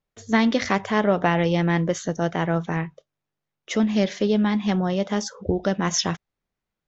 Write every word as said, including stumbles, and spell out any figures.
زنگ خطر را برای من به صدا درآورد، چون حرفه من حمایت از حقوق مصرف